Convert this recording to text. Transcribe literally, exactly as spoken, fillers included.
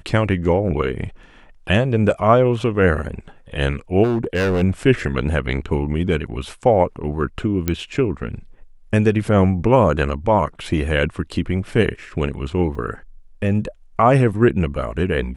County Galway, and in the Isles of Arran, an old Arran fisherman having told me that it was fought over two of his children, and that he found blood in a box he had for keeping fish when it was over. And I have written about it and